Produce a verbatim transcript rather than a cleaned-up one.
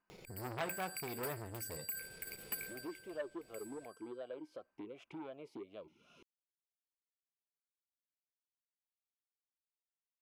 गुहायता केरळ हांगसे युधिष्ठिराचो धर्म म्हटलो जाल्यार सत्यनिष्ठी आनी सेजम.